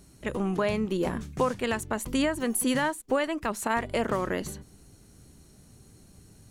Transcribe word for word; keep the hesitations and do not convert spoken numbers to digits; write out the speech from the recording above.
un buen día, porque las pastillas vencidas pueden causar errores.